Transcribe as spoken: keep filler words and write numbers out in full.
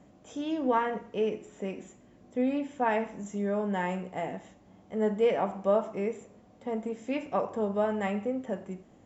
T one eight six three five zero nine F and the date of birth is twenty fifth October nineteen thirty